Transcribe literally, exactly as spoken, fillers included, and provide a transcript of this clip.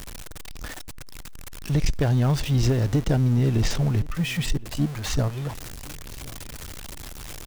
L'expérience visait à déterminer les sons les plus susceptibles de servir